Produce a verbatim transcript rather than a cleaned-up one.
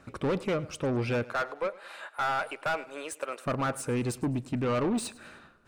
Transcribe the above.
кто те, что уже как бы. И там министр информации Республики Беларусь